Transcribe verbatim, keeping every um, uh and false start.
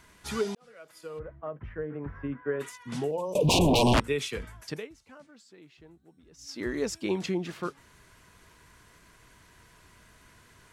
to another episode of Trading Secrets, More Than Money Edition. Today's conversation will be a serious game changer for